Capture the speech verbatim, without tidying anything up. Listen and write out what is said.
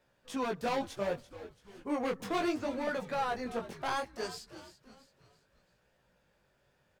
to adulthood. We're putting the Word of God into practice.